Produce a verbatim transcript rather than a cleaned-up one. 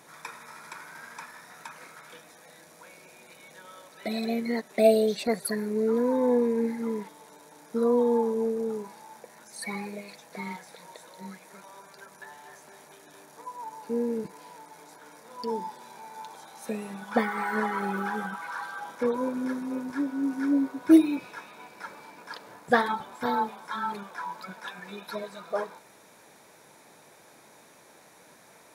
Bella peixa são no, no, sai da hum, hum, sei vai, hum, vai, vai, vai, vai, vai, vai.